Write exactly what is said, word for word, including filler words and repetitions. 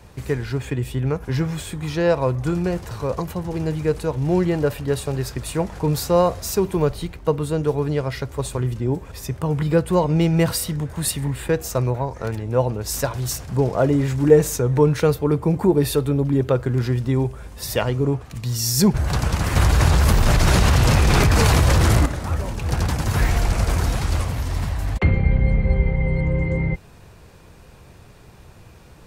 lesquels je fais les films. Je vous suggère de mettre en favori navigateur mon lien d'affiliation en description. Comme ça, c'est automatique, pas besoin de revenir à chaque fois sur les vidéos. C'est pas obligatoire, mais merci beaucoup si vous le faites, ça me rend un énorme service. Bon, allez, je vous laisse, bonne chance pour le concours et surtout n'oubliez pas que le jeu vidéo, c'est rigolo. Bisous.